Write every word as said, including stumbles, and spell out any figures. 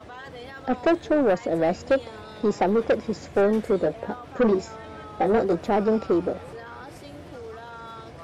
After Cho was arrested, he submitted his phone to the police, but not the charging cable.